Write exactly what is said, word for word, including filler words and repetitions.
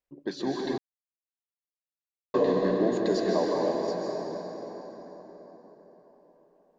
besuchte den Beruf des Kaufmanns.